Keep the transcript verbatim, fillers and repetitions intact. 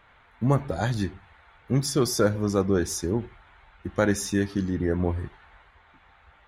Uma tarde, um de seus servos adoeceu e parecia que ele iria morrer.